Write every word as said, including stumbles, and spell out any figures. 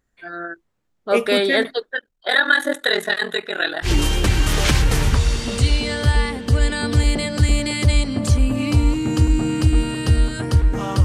Ah, ok, Escucha, entonces era más estresante que relajante. Do you like when I'm leaning, leaning into you?